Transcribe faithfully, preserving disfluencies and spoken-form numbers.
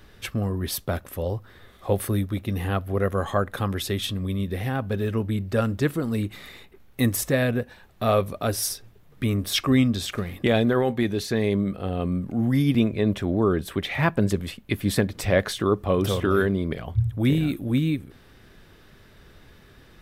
much more respectful. Hopefully we can have whatever hard conversation we need to have, but it'll be done differently instead of us being screen to screen. Yeah, and there won't be the same um, reading into words, which happens if if you send a text or a post totally. or an email. We yeah. we